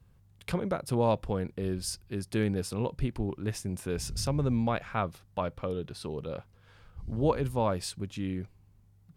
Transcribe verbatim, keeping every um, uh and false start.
coming back to our point is is doing this, and a lot of people listening to this, some of them might have bipolar disorder. What advice would you